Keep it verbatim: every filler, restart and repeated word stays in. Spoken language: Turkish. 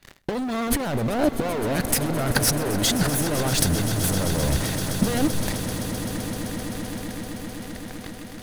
O mavi araba doğal olarak tırın arkasında olduğu için hızlı yavaştı benim hızına göre. Ve